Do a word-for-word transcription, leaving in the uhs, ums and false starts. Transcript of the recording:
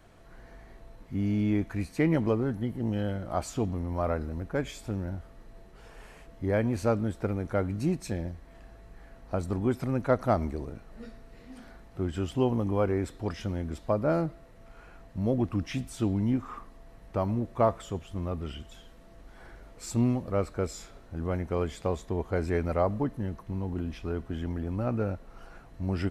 И крестьяне обладают некими особыми моральными качествами. И они, с одной стороны, как дети, а с другой стороны, как ангелы. То есть, условно говоря, испорченные господа могут учиться у них тому, как, собственно, надо жить. СМ, рассказ Льва Николаевича Толстого «Хозяин и работник», много ли человеку земли надо, мужик